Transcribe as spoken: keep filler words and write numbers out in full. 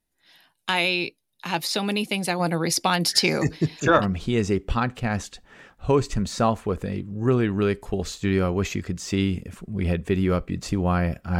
I have so many things I want to respond to. Sure. Um, he is a podcast host himself with a really, really cool studio. I wish you could see. If we had video up, you'd see why I